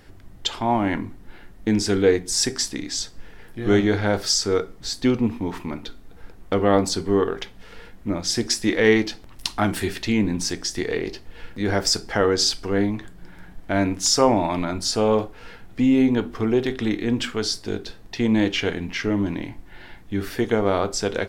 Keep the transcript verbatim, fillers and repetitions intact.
time in the late sixties, yeah. where you have the student movement around the world. You know, sixty-eight, I'm fifteen in sixty-eight. You have the Paris Spring and so on. And so being a politically interested teenager in Germany, you figure out that